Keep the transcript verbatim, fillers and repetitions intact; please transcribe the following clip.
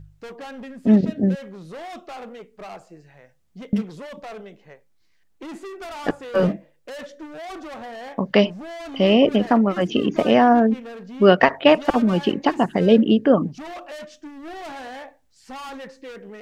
तो condensation exothermic process है, ये एक्सोथर्मिक है। इसी तरह से ừ. H two O जो है, ok, thế thế xong rồi chị sẽ uh, vừa cắt ghép xong rồi chị chắc là phải lên ý tưởng.